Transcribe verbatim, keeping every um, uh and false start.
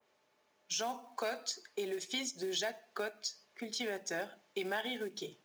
Jean Cot est le fils de Jacques Cot, cultivateur, et Marie Ruquet.